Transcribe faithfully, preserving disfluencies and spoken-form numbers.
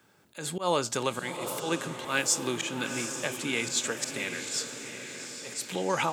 as well as delivering a fully compliant solution that meets F D A strict standards. Explore how